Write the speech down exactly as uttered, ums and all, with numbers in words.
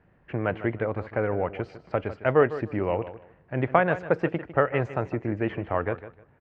metric the autoscaler watches, such as average C P U load, and define a specific per-instance utilization target,